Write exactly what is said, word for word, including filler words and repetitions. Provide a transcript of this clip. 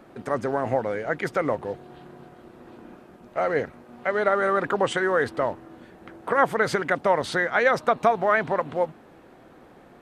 Detrás de Van Horde. Aquí está el loco. A ver, a ver, a ver, a ver cómo se dio esto. Crawford es el catorce. Allá está Todd Bowen por, por,